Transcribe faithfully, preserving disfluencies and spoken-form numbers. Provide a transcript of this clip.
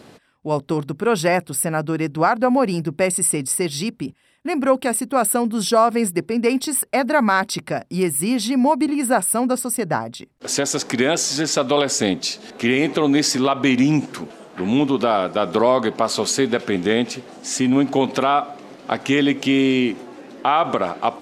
O autor do projeto, o senador Eduardo Amorim, do P S C de Sergipe, lembrou que a situação dos jovens dependentes é dramática e exige mobilização da sociedade. Se essas crianças e esses adolescentes que entram nesse labirinto do mundo da, da droga e passam a ser dependente, se não encontrar aquele que abra a